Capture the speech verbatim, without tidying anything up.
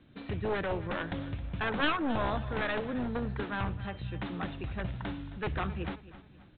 to do it over a round mold so that I wouldn't lose the round texture too much because the gum paste